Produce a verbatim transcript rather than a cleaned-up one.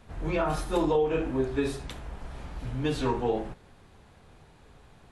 we are still loaded with this miserable